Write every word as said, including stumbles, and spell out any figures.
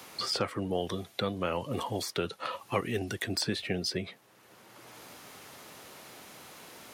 Saffron Walden, Dunmow and Halstead are in the constituency.